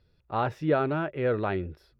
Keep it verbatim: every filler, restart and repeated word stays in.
آسیانہ year lines